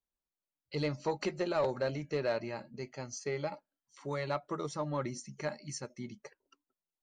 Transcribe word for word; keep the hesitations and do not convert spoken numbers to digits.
El enfoque de la obra literaria de Cancela fue la prosa humorística y satírica.